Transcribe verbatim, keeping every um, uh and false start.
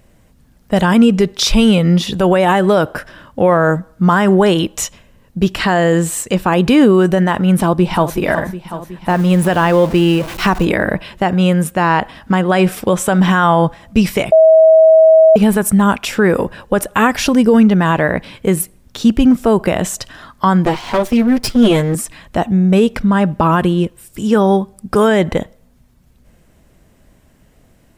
that I need to change the way I look or my weight, because if I do, then that means I'll be healthier. Healthy, healthy, healthy. That means that I will be happier. That means that my life will somehow be fixed. Because that's not true. What's actually going to matter is keeping focused on the healthy routines that make my body feel good.